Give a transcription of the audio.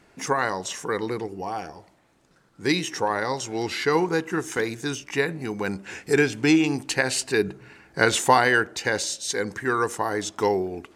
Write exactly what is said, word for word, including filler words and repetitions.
trials for a little while. These trials will show that your faith is genuine. It is being tested as fire tests and purifies gold.